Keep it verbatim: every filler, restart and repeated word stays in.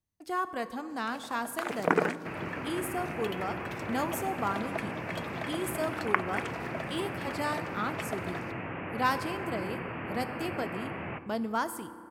રાજા પ્રથમના શાસન દરમિયાન ઈસ પૂર્વ નવસો બાણુંથી ઈસ પૂર્વ એક હજાર આઠ સુધી રાજેન્દ્રએ રત્તેપદી, બનવાસી